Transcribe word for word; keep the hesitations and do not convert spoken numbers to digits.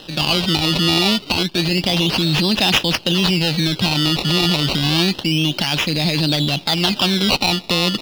Dados mais não está impedindo que a gente junte as forças pelo desenvolvimento realmente de uma região, que no caso seria a região da Ibiapaba, mas como do estado todo,